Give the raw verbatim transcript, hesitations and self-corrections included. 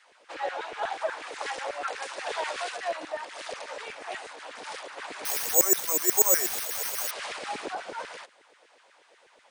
Boys will be boys.